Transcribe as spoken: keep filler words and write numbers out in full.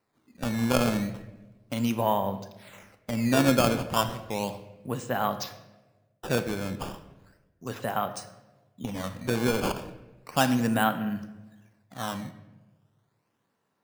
and learned and evolved, and none of that is possible without turbulence, without, you know, the, the climbing the mountain, um,